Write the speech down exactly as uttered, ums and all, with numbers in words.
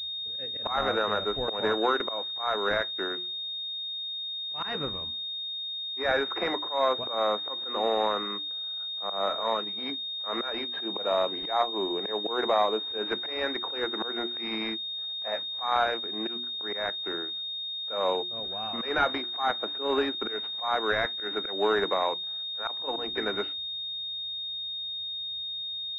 Five of them at this point. They're worried about five reactors. Five of them? Yeah, I just came across uh, something on uh, on you, um, not YouTube, but um, Yahoo, and they're worried about. It says Japan declares emergency at five nuke reactors. So oh, wow. It may not be five facilities, but there's five reactors that they're worried about. And I'll put a link in the description.